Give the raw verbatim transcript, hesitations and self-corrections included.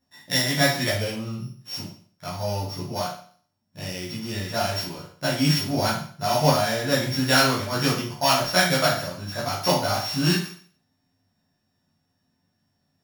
哎，一开始两个人数，然后数不完，哎，经纪人下来数了，但也数不完，然后后来在临时加入，领花救星花了三个半小时才把重达十